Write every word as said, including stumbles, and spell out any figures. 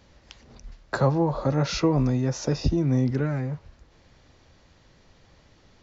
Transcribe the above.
кого хорошо но я с афиной играю